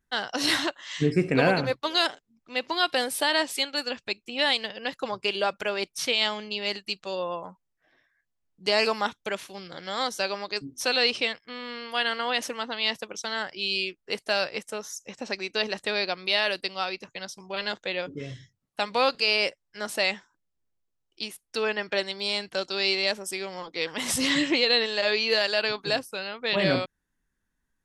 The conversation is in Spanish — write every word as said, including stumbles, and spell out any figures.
nada. O sea, ¿No hiciste como que me nada? pongo, me pongo a pensar así en retrospectiva y no, no es como que lo aproveché a un nivel tipo de algo más profundo, ¿no? O sea, como que solo dije, "Mm, bueno, no voy a ser más amiga de esta persona y esta, estos, estas actitudes las tengo que cambiar o tengo hábitos que no son buenos, pero Bien. tampoco que, no sé, y tuve un emprendimiento, tuve ideas así como que me sirvieran en la vida a largo plazo, ¿no? Pero Bueno,